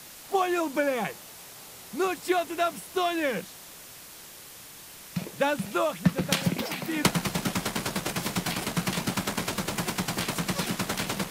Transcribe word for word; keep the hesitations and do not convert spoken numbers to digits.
Понял, блядь? Ну чё ты там стонешь? Да сдохни ты там, пи***.